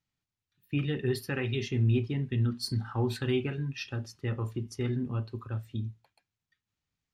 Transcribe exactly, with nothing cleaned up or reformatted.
Viele österreichische Medien benutzen Hausregeln statt der offiziellen Orthographie.